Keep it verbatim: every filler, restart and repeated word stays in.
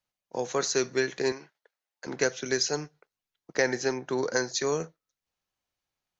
offers a built-in encapsulation mechanism to ensure